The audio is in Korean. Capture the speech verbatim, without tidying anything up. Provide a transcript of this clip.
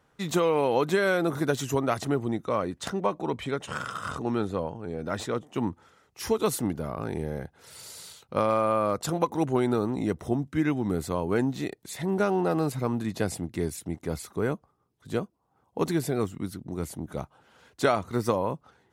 저 어제는 그렇게 날씨 좋았는데 아침에 보니까 이 창밖으로 비가 쫙 오면서 예, 날씨가 좀 추워졌습니다. 예. 아, 창밖으로 보이는 예, 봄비를 보면서 왠지 생각나는 사람들이 있지 않습니까? 있을 거예요? 그죠? 어떻게 생각하십니까? 자, 그래서